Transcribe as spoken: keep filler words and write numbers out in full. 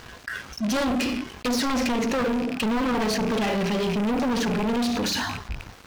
Jake es un escritor que no logra superar el fallecimiento de su primera esposa.